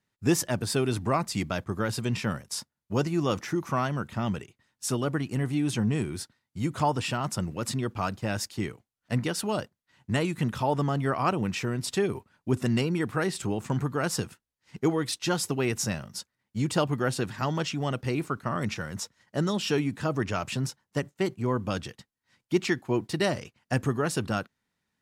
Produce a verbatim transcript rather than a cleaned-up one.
This episode is brought to you by Progressive Insurance. Whether you love true crime or comedy, celebrity interviews or news, you call the shots on what's in your podcast queue. And guess what? Now you can call them on your auto insurance too with the Name Your Price tool from Progressive. It works just the way it sounds. You tell Progressive how much you want to pay for car insurance, and they'll show you coverage options that fit your budget. Get your quote today at progressive dot com.